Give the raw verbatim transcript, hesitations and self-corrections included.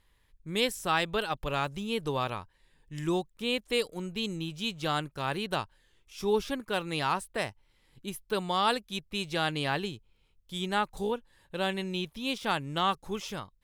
में साइबर अपराधियें द्वारा लोकें ते उं'दी निजी जानकारी दा शोशन करने आस्तै इस्तेमाल कीती जाने आह्‌ली कीनाखोर रणनीतियें शा नाखुश आं।